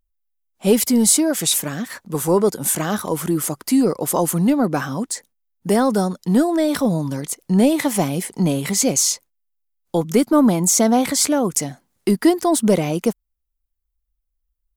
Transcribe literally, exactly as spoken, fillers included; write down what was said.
Heeft u een servicevraag, bijvoorbeeld een vraag over uw factuur of over nummerbehoud? Bel dan nul negen honderd negen vijf negen zes. Op dit moment zijn wij gesloten. U kunt ons bereiken